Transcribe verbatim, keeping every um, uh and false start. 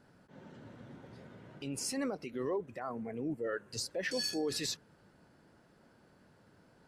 In cinematic rope-down maneuver, the special forces